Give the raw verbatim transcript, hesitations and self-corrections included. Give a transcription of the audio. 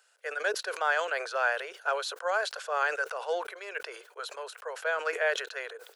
In the midst of my own anxiety, I was surprised to find that the whole community was most profoundly agitated.